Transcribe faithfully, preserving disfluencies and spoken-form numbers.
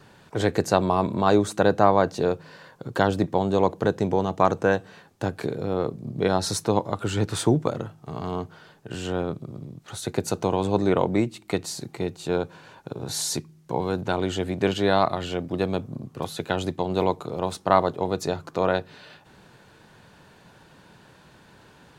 že keď sa má, majú stretávať každý pondelok pred tým Bonaparte, tak ja sa z toho, akože je to super. Že proste keď sa to rozhodli robiť, keď, keď si povedali, že vydržia a že budeme proste každý pondelok rozprávať o veciach, ktoré